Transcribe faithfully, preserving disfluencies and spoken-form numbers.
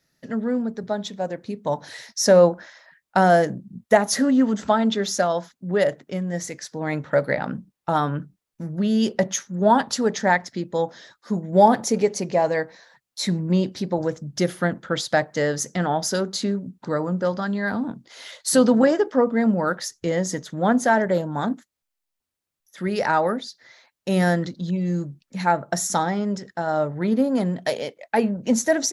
in a room with a bunch of other people. So uh, that's who you would find yourself with in this exploring program. Um, we at- want to attract people who want to get together to meet people with different perspectives and also to grow and build on your own. So the way the program works is it's one Saturday a month, three hours, and you have assigned uh, reading. And it, I, instead of